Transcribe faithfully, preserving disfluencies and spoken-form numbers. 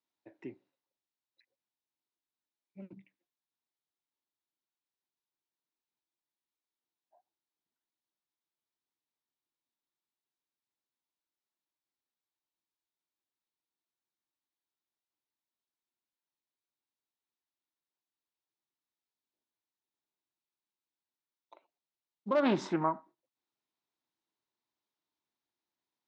Mh. Bravissima.